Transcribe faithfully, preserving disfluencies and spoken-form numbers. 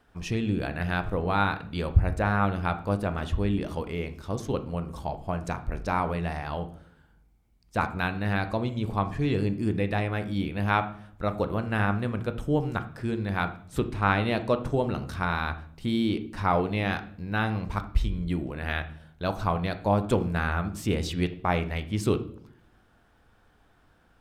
ช่วยเหลือนะฮะเพราะว่าเดี๋ยวพระเจ้านะครับก็จะมาช่วยเหลือเขาเองเขาสวดมนต์ขอพรจากพระเจ้าไว้แล้วจากนั้นนะฮะก็ไม่มีความช่วยเหลืออื่นๆใดๆมาอีกนะครับปรากฏว่าน้ำเนี่ยมันก็ท่วมหนักขึ้นนะครับสุดท้ายเนี่ยก็ท่วมหลังคาที่เขาเนี่ยนั่งพักพิงอยู่นะฮะแล้วเขาเนี่ยก็จมน้ำเสียชีวิตไปในที่สุด